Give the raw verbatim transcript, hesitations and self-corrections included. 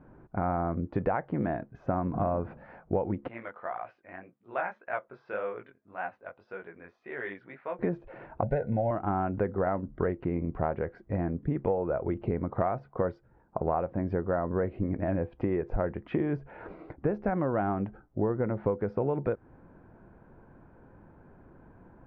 um, to document some of what we came across. And last episode, last episode in this series, we focused a bit more on the groundbreaking projects and people that we came across. Of course, a lot of things are groundbreaking in N F T. It's hard to choose. This time around, we're going to focus a little bit